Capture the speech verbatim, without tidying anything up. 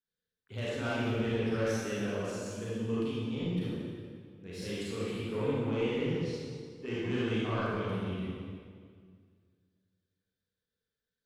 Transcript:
has not even been addressed. That L S is even looking into it. They say it's going to keep going the way it is. They really are going to need